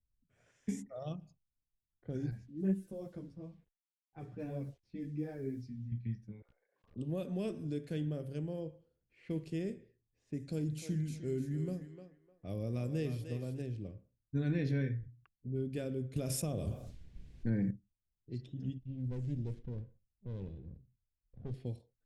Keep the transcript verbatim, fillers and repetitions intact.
Ça, quand il te laisse toi comme ça. Après avoir tué le gars, euh, tu te dis putain. Moi, moi le, quand il m'a vraiment choqué, c'est quand il tue euh, l'humain. Ah, à la neige, dans la neige, là. Dans la neige, ouais. Le gars, le classa, là. Ouais. Et qui lui dit, vas-y, lève-toi. Oh là là. Trop fort.